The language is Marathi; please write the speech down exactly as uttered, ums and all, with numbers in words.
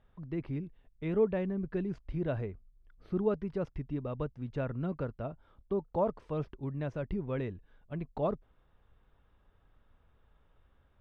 देखील एरोडायनॅमिकली स्थिर आहे, सुरुवातीच्या स्थितीबाबत विचार न करता तो कॉर्क फर्स्ट उडण्यासाठी वळेल आणि कॉर्क